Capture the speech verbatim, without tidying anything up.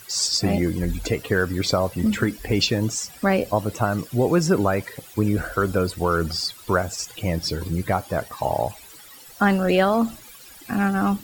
So right. you, you know, you take care of yourself, you mm-hmm. treat patients right. all the time. What was it like when you heard those words, breast cancer, when you got that call? Unreal. I don't know.